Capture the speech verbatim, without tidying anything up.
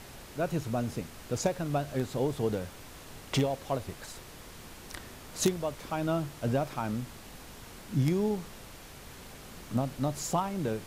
That is one thing. The second one is also the geopolitics. Think about China at that time. You not not sign the